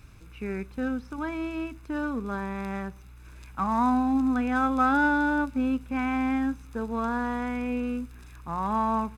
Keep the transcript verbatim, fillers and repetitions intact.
Sure too sweet to last, only a love he cast away. All